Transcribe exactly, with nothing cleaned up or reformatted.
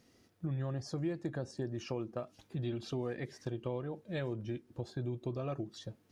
L'Unione Sovietica si è disciolta ed il suo ex territorio è oggi posseduto dalla Russia.